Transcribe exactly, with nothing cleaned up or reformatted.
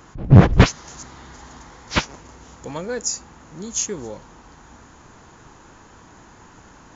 помогать ничего